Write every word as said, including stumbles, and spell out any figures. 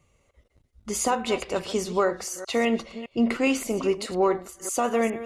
The subject of his works turned increasingly towards Southern